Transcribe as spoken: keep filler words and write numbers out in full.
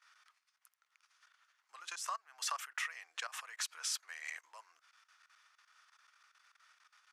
बलूचिस्तान में मुसाफिर train Jafar express में बम